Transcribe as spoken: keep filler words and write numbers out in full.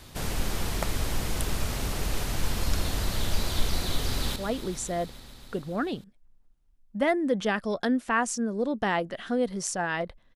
Politely said, "Good morning." Then the jackal unfastened the little bag that hung at his side,